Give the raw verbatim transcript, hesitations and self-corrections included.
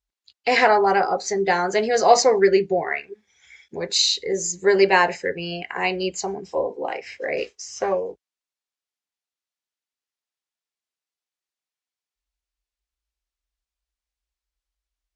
it had a lot of ups and downs, and he was also really boring, which is really bad for me. I need someone full of life, right? So,